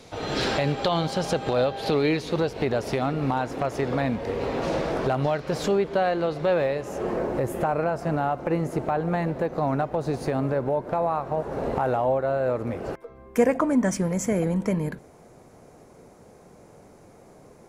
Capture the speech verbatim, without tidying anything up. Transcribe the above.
Entonces se puede obstruir su respiración más fácilmente. La muerte súbita de los bebés está relacionada principalmente con una posición de boca abajo a la hora de dormir. ¿Qué recomendaciones se deben tener